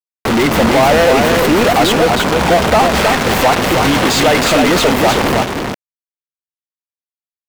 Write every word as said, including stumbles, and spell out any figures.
Van Bayer, ik vervoer, alsjeblieft, Kokta, wat die besluit gaan wees op wat.